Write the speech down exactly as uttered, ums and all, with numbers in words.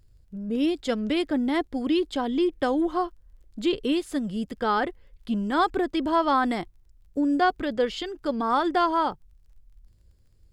में चंभे कन्नै पूरी चाल्ली टऊ हा जे एह् संगीतकार किन्ना प्रतिभावान ऐ। उं'दा प्रदर्शन कमाल दा हा।